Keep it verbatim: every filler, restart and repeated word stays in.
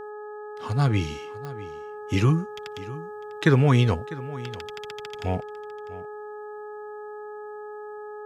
花火いるいるけどもういいのけどもういいのあ